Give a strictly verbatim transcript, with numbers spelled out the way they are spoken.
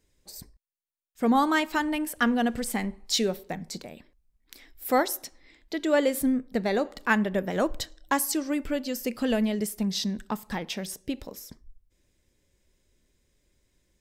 From all my fundings, I'm going to present two of them today. First, the dualism developed, underdeveloped, as to reproduce the colonial distinction of cultures, peoples.